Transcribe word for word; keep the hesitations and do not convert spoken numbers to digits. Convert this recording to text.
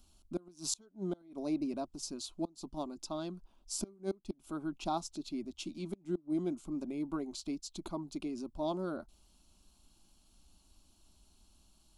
There was a certain married lady at Ephesus once upon a time, so noted for her chastity that she even drew women from the neighboring states to come to gaze upon her.